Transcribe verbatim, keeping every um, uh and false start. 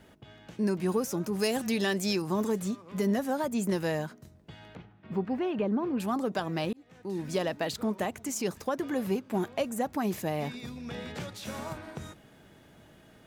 Nos bureaux sont ouverts du lundi au vendredi de neuf heures à dix-neuf heures. Vous pouvez également nous joindre par mail ou via la page contact sur w w w point exa point f r.